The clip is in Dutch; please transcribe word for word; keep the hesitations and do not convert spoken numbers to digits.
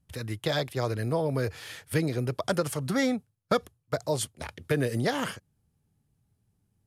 die kerk die had een enorme vinger in de... En dat verdween, hup, als, nou, binnen een jaar.